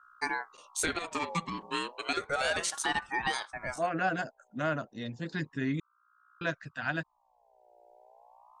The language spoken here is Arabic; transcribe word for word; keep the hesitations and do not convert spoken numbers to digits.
اه لا لا لا لا، يعني فكره يجي يقول لك تعالى